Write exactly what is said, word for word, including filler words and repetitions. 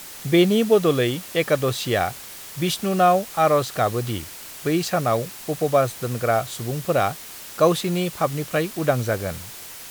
बेनि बदलै एकादशीआ विष्णुनाव आरज गाबोदि बै सानाव उपवास दोनग्रा सुबुंफोरा गावसिनि फाफनिफ्राय उदां जागोन।